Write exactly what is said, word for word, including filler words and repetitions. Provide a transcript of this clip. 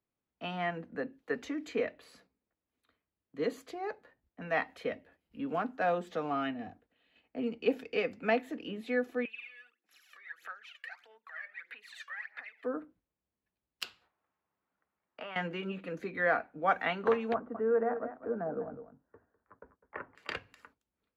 and the, the two tips, this tip and that tip. You want those to line up. And if it makes it easier for you, for your first couple, grab your piece of scrap paper, and then you can figure out what angle you want to do it at. Let's do another one.